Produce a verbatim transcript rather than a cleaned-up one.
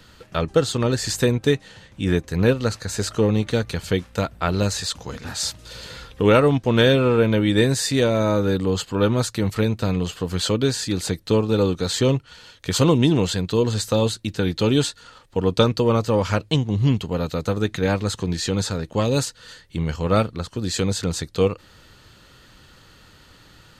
al personal existente y detener la escasez crónica que afecta a las escuelas. Lograron poner en evidencia de los problemas que enfrentan los profesores y el sector de la educación, que son los mismos en todos los estados y territorios. Por lo tanto, van a trabajar en conjunto para tratar de crear las condiciones adecuadas y mejorar las condiciones en el sector